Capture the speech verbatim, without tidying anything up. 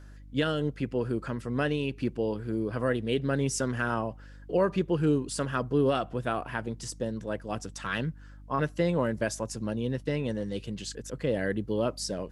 young, people who come from money, people who have already made money somehow, or people who somehow blew up without having to spend like lots of time on a thing or invest lots of money in a thing. And then they can just, it's okay, I already blew up, so